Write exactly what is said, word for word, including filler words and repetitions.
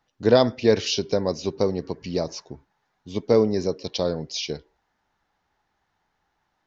Gram pierwszy temat zupełnie po pijacku, zupełnie zataczając się.